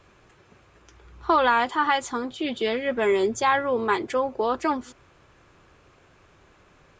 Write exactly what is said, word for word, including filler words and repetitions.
后来他还曾拒绝日本人加入满洲国政府。